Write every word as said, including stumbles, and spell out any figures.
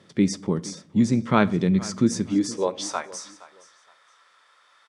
Spaceports, using private and exclusive use launch sites.